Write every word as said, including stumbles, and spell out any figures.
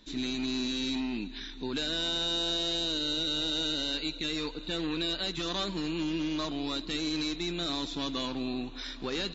المسلمين أولئك يؤتون أجرهم مرتين بما صبروا